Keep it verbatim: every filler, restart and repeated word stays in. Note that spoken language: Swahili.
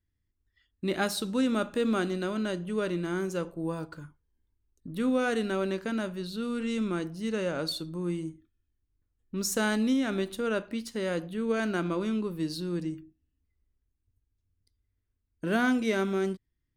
Ni asubuhi mapema, ninaona jua linaanza kuwaka. Jua linaonekana vizuri majira ya asubuhi. Msanii amechora picha ya jua na mawingu vizuri. Rangi ya manjano